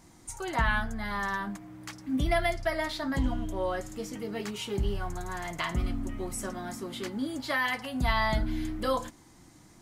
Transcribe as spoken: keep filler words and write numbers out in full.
ko lang na hindi naman pala siya malungkot kasi diba usually yung mga dami nagpo-post sa mga social media, ganyan. Though,